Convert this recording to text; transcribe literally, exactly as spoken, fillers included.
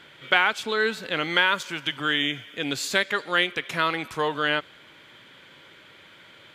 bachelor's and a master's degree in the second-ranked accounting program